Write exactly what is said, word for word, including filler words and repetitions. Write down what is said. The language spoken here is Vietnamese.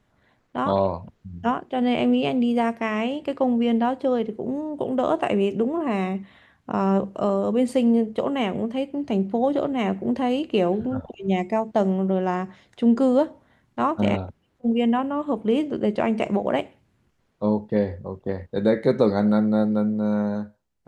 Đó. Ờ. Đó cho nên em nghĩ anh đi ra cái cái công viên đó chơi thì cũng cũng đỡ, tại vì đúng là ờ, ở bên Sinh chỗ nào cũng thấy, thành phố chỗ nào cũng thấy kiểu tòa nhà cao tầng rồi là chung cư á. Đó thì em, Ờ. công viên đó nó hợp lý để cho anh chạy bộ đấy. Ok, ok, để, để cái tuần anh anh anh, anh,